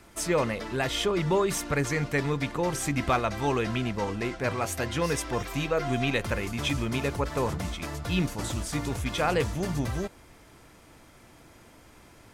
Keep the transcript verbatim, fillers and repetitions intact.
La Shoei Boys presenta i nuovi corsi di pallavolo e mini volley per la stagione sportiva duemilatredici duemilaquattordici. Info sul sito ufficiale w w w